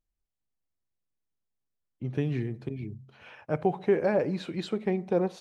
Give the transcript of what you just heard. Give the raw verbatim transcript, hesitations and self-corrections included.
Entendi, entendi. É porque, é, isso, isso é que é interessante.